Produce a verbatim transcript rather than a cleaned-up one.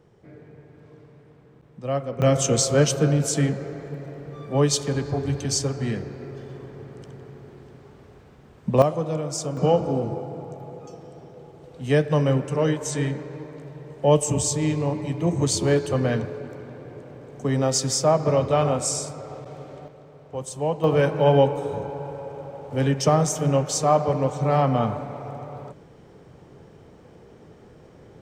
Draga braćo sveštenici Vojske Republike Srbije, blagodaran sam Bogu, jednome u Trojici, Otcu, Sinu i Duhu Svetome, koji nas je sabrao danas pod svodove ovog veličanstvenog sabornog hrama